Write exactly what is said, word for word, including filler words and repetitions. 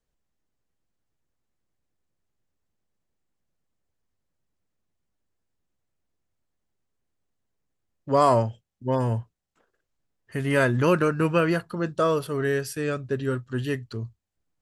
Wow, wow, genial. No, no, no me habías comentado sobre ese anterior proyecto.